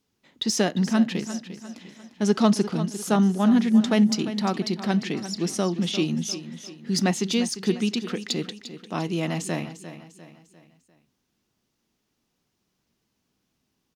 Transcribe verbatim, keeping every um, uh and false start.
to certain countries. As a consequence, some one hundred twenty targeted countries were sold machines whose messages could be decrypted by the N S A.